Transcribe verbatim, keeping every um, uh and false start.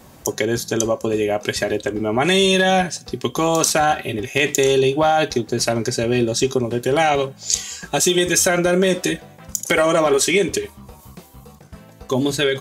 porque de eso usted lo va a poder llegar a apreciar de esta misma manera, ese tipo de cosas. En el G T L igual, que ustedes saben que se ven los iconos de este lado, así bien estándarmente. Pero ahora va lo siguiente, cómo se ve